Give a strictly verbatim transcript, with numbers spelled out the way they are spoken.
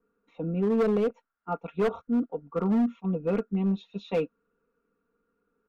famyljelid hat rjochten op grûn fan de wurknimmersfersikering.